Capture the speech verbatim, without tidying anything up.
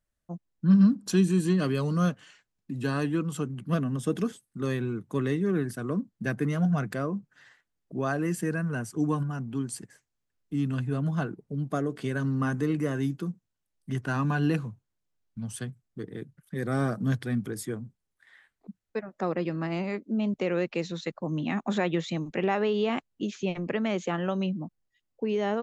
Ujú, sí, sí, sí, había uno, de- ya yo, noso- bueno, nosotros, lo del colegio, el salón, ya teníamos marcado cuáles eran las uvas más dulces. Y nos íbamos a un palo que era más delgadito y estaba más lejos. No sé, eh, eh, era nuestra impresión. Pero hasta ahora yo me, me entero de que eso se comía. O sea, yo siempre la veía y siempre me decían lo mismo. Cuidado